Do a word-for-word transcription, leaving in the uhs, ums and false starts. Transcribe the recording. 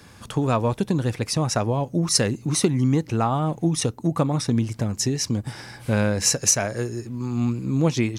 On retrouve à avoir toute une réflexion à savoir où, ça, où se limite l'art, où, se, où commence le militantisme. Euh, ça, ça, euh, moi, j'ai,